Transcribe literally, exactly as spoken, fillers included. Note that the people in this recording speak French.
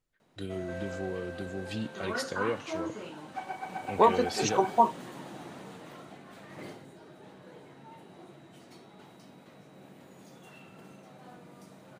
de, de, vos, de vos vies à l'extérieur, tu vois. Donc, ouais, en fait, euh, si je comprends.